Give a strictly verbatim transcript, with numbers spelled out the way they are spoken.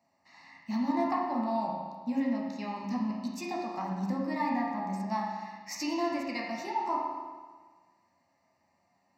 山中湖の夜の気温多分いちどとかにどぐらいだったんですが、不思議なんですけどやっぱ火をか